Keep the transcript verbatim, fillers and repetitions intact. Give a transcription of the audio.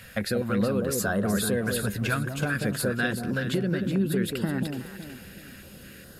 X overload a site or service with junk traffic so that legitimate users can't